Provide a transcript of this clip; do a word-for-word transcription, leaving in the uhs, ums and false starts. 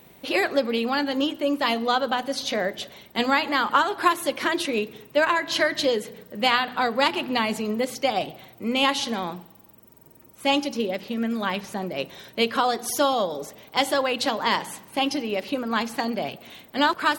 Here at Liberty, one of the neat things I love about this church, and right now all across the country, there are churches that are recognizing this day, National Sanctity of Human Life Sunday. They call it SOHLS, S O H L S, Sanctity of Human Life Sunday. And all across